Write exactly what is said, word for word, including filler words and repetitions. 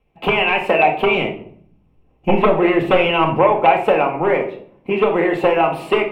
Can't. I said I can. He's over here saying I'm broke. I said I'm rich. He's over here saying I'm sick.